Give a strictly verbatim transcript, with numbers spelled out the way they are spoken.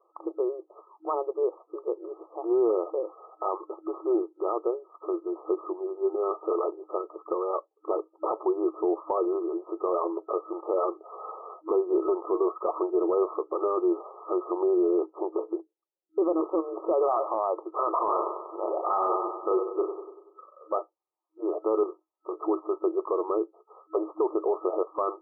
to be one of the risks that you just have yeah. to um, especially nowadays, because there's social media now, so like you can't just go out, like a couple of years or five years ago, you could go out on the person town, maybe get into a little stuff and get away with it, but now there's social media, things like this. Even if you say you can't hide, you can't hide. Um, so just, but yeah, that is the choices that you've got to make, but you still can also have fun.